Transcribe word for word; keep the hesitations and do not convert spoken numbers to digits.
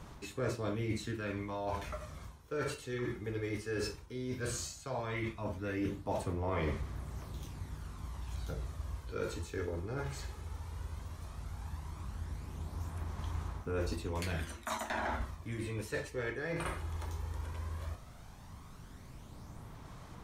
express my need to then mark thirty-two millimeters either side of the bottom line. So thirty-two on that, thirty-two on there. Using the set square again.